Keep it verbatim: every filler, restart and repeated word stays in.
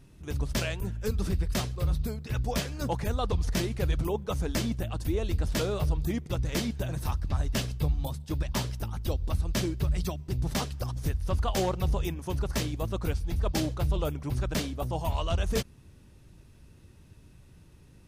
Vi ska spräng, ändå fick vi knappt några studiepoäng. Och alla de skriker vi pluggar för lite, att vi är lika slöa som typ dateiter. Men fuck mig dick, de måste ju beakta att jobba som tutor är jobbigt på fakta. Sitsa ska ordnas och infon ska skrivas och kryssning ska bokas och lönngrop ska drivas och halare för